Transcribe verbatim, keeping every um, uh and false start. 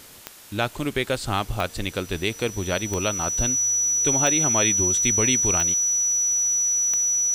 लाखों रुपए का सांप हाथ से निकलते देखकर पुजारी बोला, नाथन, तुम्हारी हमारी दोस्ती बड़ी पुरानी